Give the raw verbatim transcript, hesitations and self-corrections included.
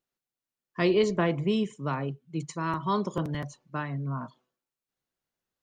Hy is by it wiif wei, dy twa hanndigen net byinoar.